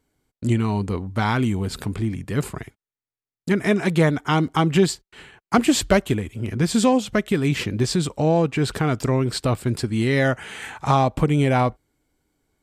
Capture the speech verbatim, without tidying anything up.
you know, the value is completely different. And and again, I'm I'm just I'm just speculating here. This is all speculation. This is all just kind of throwing stuff into the air, uh, putting it out